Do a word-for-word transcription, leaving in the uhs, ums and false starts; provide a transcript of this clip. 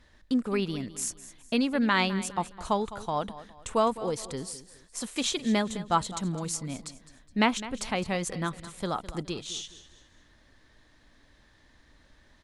Ingredients: any remains of cold cod, twelve oysters, sufficient melted butter to moisten it, mashed potatoes enough to fill up the dish.